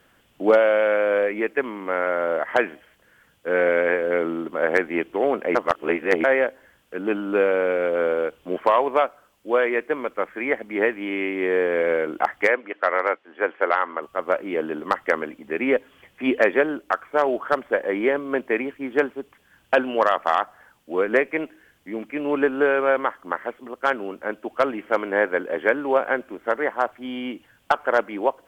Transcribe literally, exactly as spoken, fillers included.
ويتم حجز هذه الطعون أي عقلية للمفاوضة، ويتم التصريح بهذه الأحكام بقرارات الجلسة العامة القضائية للمحكمة الإدارية في أجل أقصاه خمسة أيام من تاريخ جلسة المرافعة. ولكن يمكن للمحكمة حسب القانون أن تقلص من هذا الأجل وأن تصرح في أقرب وقت